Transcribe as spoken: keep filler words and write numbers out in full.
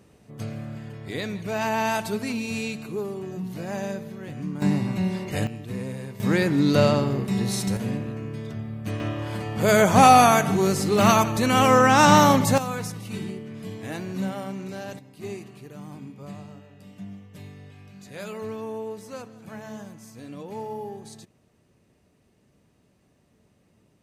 In battle the equal of every man and every love disdained. Her heart was locked in a round tower's keep, and none that gate could unbar. Till Rosa prancing oh